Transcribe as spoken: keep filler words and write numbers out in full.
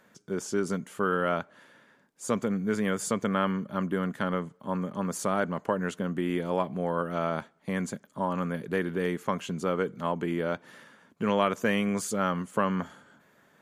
This isn't for uh, something. This, you know, something I'm I'm doing kind of on the on the side. My partner's going to be a lot more uh, hands on on the day to day functions of it, and I'll be uh, doing a lot of things um, from